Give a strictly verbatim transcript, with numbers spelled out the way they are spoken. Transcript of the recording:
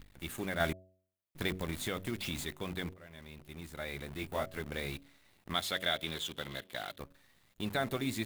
I funerali, tre poliziotti uccisi contemporaneamente in Israele, dei quattro ebrei massacrati nel supermercato. Intanto l'ISIS